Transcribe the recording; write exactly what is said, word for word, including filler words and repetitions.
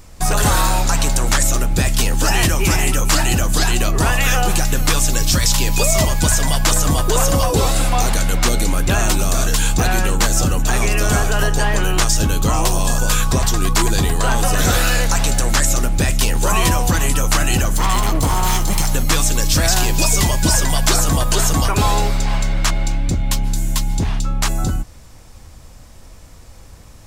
I get the rest on the back end. Run it up, run it up, run it up, run it up. We got the bills in the trash can. Bust them up, bust them up, bust them up, bust them up. I got the plug in my dialogue. I get the rest on the pound. Pop up on the mouse in the ground. Glock twenty-three, let it round. I get the rest on the back end. Run it up, run it up, run it up, run it up. We got the bills in the trash can. Bust them up, bust them up, bust them up, bust them up. Come on.